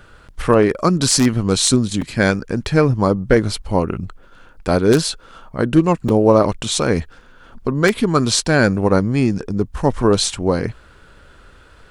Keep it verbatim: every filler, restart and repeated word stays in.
Pray undeceive him as soon as you can, and tell him I beg his pardon. That is, I do not know what I ought to say, but make him understand what I mean in the properest way.